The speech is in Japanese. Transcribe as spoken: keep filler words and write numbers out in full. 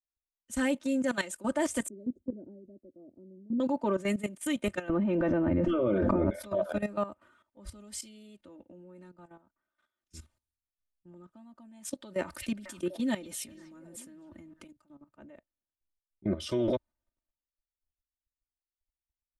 最近じゃないですか。私たちが生きてる間とか、あの物心全然ついてからの変化じゃないですか。そうですね。だからそう、それが恐ろしいと思いながら、そうもうなかなかね、外でアクティビティできないですよね、真夏の炎天下の中で。今、小学